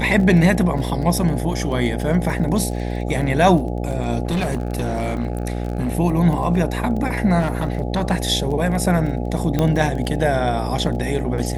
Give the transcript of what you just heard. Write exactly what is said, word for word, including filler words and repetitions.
بحب ان هي تبقى محمصه من فوق شويه، فاهم؟ فاحنا بص يعني لو آه طلعت آه من فوق لونها ابيض حبه، احنا هنحطها تحت الشوايه مثلا تاخد لون ذهبي كده عشر دقايق ربع ساعه.